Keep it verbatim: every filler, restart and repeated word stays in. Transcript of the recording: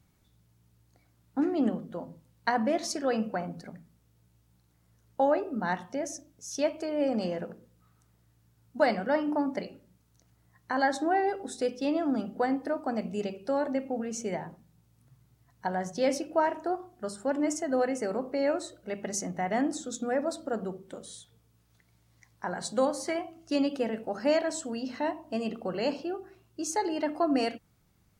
Un minuto, a ver si lo encuentro. Hoy, martes siete de enero. Bueno, lo encontré. A las nueve usted tiene un encuentro con el director de publicidad. A las diez y cuarto, los fornecedores europeos le presentarán sus nuevos productos. A las doce, tiene que recoger a su hija en el colegio y salir a comer